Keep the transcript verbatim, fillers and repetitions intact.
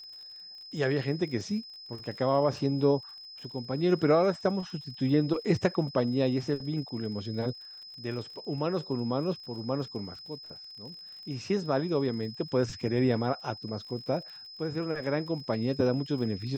Y había gente que sí, porque acababa siendo su compañero, pero ahora estamos sustituyendo esta compañía y ese vínculo emocional de los humanos con humanos por humanos con mascotas, ¿no? Y si es válido, obviamente, puedes querer llamar a tu mascota, puede ser una gran compañía, te da muchos beneficios